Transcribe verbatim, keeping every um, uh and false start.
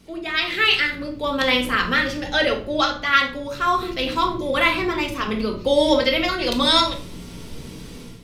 กูย้ายให้อ่ะมึงกลัวแมลงสาบมากใช่ไหมเออเดี๋ยวกูเอาจานกูเข้าไปห้องกูก็ได้ให้แมลงสาบมันอยู่กับกูมันจะได้ไม่ต้องอยู่กับมึง